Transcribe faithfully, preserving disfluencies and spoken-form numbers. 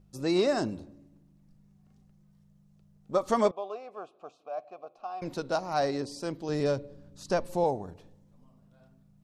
the end. But from a believer's perspective, a time to die is simply a step forward.